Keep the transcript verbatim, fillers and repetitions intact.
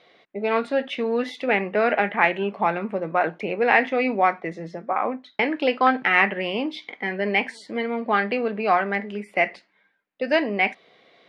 You can also choose to enter a title column for the bulk table. I'll show you what this is about. Then click on add range, and the next minimum quantity will be automatically set to the next.